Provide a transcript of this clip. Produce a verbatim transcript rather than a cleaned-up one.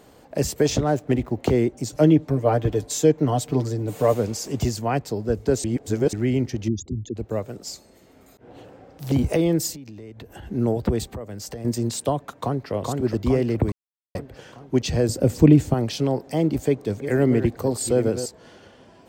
As specialized medical care is only provided at certain hospitals in the province, it is vital that this be reintroduced into the province. The A N C-led Northwest Province stands in stark contrast Contra- with the D A-led West Cape, which has a fully functional and effective aeromedical service.